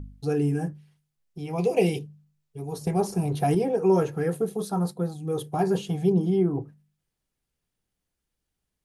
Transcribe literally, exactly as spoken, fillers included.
ali, né? E eu adorei. Eu gostei bastante. Aí, lógico, aí eu fui fuçar nas coisas dos meus pais, achei vinil,